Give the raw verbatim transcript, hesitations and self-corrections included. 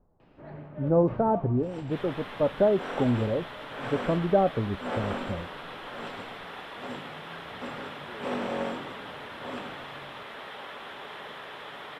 No saterdei wurdt op it partijkongres de kandidatenlist fêststeld.